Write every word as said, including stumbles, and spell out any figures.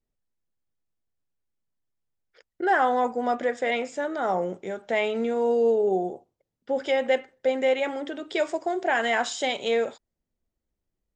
Não, alguma preferência não. Eu tenho. Porque dependeria muito do que eu for comprar, né? A Shein, eu...